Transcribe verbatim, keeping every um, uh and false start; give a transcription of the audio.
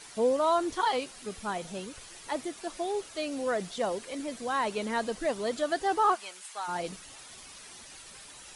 "Hold on tight," replied Hank, as if the whole thing were a joke and his wagon had the privilege of a toboggan slide.